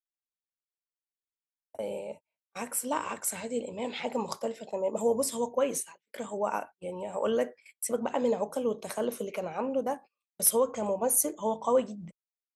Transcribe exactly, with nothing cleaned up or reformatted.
آآ عكس لأ، عكس عادل إمام حاجة مختلفة تمامًا. هو بُص، هو كويس على فكرة، هو ع يعني هاقول لك سيبك بقى من عُكَل والتخلُّف اللي كان عامله ده، بس هو كممثل هو قوي جدًا.